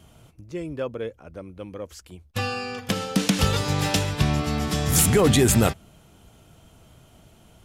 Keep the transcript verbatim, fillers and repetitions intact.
Dzień dobry, Adam Dąbrowski. W zgodzie z